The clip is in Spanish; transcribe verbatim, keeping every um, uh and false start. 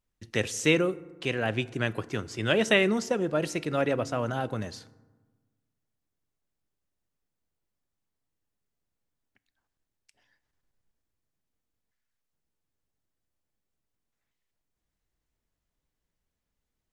el tercero que era la víctima en cuestión. Si no hay esa denuncia, me parece que no habría pasado nada con eso.